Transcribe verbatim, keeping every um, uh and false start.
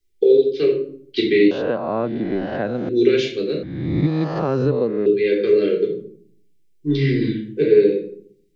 olta gibi Ee, abi kendim uğraşmadan taze balığı yakalardım. Hmm. Ee,